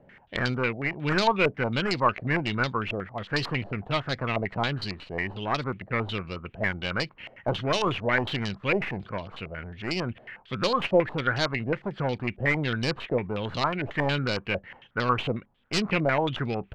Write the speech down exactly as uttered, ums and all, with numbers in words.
And uh, we, we know that uh, many of our community members are, are facing some tough economic times these days, a lot of it because of uh, the pandemic, as well as rising inflation costs of energy. And for those folks that are having difficulty paying their N I P S C O bills, I understand that uh, there are some income-eligible